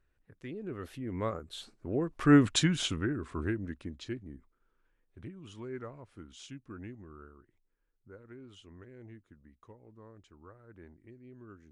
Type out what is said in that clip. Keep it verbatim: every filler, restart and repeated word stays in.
At the end of a few months, the war proved too severe for him to continue, and he was laid off as supernumerary. That is, a man who could be called on to ride in any emergency.